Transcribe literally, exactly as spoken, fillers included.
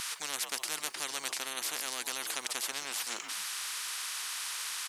Münasibətlər və Parlamentlərarası Əlaqələr Komitəsinin üzvü.